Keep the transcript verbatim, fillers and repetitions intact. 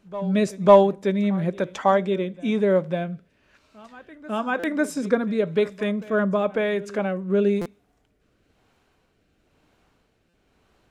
missed both, didn't even hit the target in either of them. Um, I think this, um, I think this is going to be a big thing for Mbappe. It's going to really